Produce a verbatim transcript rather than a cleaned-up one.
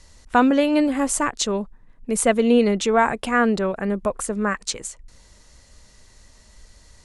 Fumbling in her satchel, Miss Evelina drew out a candle and a box of matches.